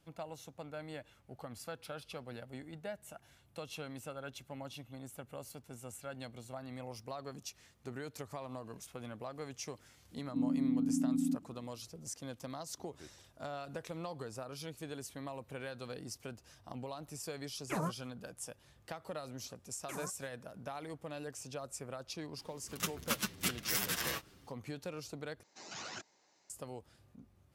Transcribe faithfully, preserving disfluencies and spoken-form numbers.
talasu pandemije u kojem sve češće oboljevaju i deca. To će mi sada reći pomoćnik ministra prosvete za srednje obrazovanje Miloš Blagojević. Dobro jutro, hvala mnogo gospodine Blagojeviću. Imamo, imamo distancu tako da možete da skinete masku. Dakle, mnogo je zaraženih. Vidjeli smo i malo pre redove ispred ambulanti, sve više zaražene dece. Kako razmišljate? Sada je sreda. Da li u ponedeljak se đaci vraćaju u školske klupe ili će preko kompjutera, što bi rekli,